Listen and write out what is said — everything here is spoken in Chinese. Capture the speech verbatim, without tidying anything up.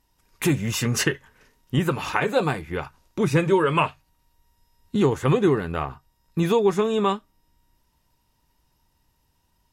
这鱼腥气，你怎么还在卖鱼啊？不嫌丢人吗？有什么丢人的？你做过生意吗？